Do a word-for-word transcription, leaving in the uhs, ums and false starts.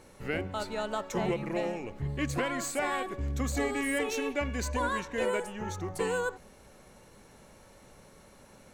Vent of your love to a brawl. It's very sad to see the ancient and distinguished game that used to be.